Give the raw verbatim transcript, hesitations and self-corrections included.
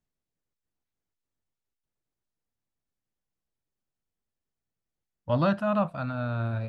والله تعرف انا